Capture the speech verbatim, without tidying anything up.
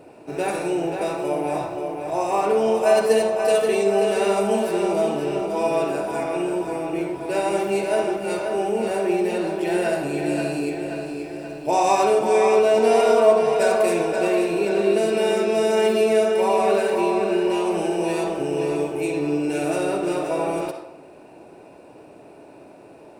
قالوا أتتخذنا هزوا قال أعوذ بالله أن أكون من الجاهلين قالوا ادع لنا ربك يبين لنا ما هي قال إنه يقول إنها بقرة